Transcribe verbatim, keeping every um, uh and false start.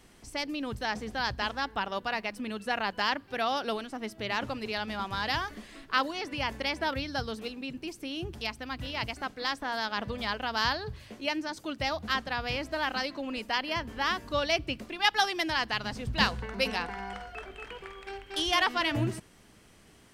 set minuts de les sis de la tarda, perdó per aquests minuts de retard, però lo bueno se hace esperar, com diria la meva mare. Avui és dia tres d'abril del dos mil vint-i-cinc i estem aquí a aquesta plaça de Gardunya al Raval i ens escolteu a través de la ràdio comunitària de Colèctic. Primer aplaudiment de la tarda, si us plau. Vinga. I ara farem uns...